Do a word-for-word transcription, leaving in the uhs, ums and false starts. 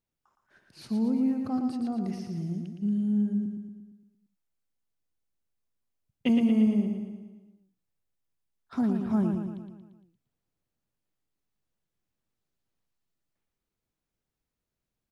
そういう感じなんですね。うーん。ええ、はいはい。